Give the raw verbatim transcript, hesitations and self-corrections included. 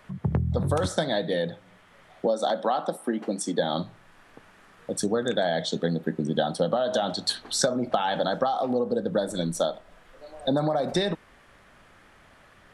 the first thing I did was I brought the frequency down. Let's see, where did I actually bring the frequency down to? I brought it down to seventy-five, and I brought a little bit of the resonance up. And then what I did